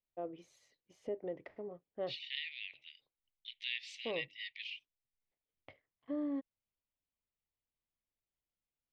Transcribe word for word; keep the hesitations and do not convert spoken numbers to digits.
Ya his, hissetmedik ama. Heh. Şey vardı. Adı Efsane Hı. diye bir. Ha,